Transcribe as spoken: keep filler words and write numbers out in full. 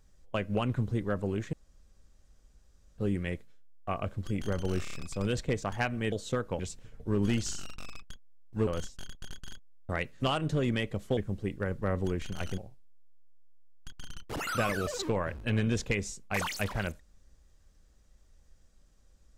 like one complete revolution until you make uh, a complete revolution. So in this case, I haven't made a full circle. Just release, release. All right. Not until you make a full complete re revolution, I can that it will score it. And in this case, I I kind of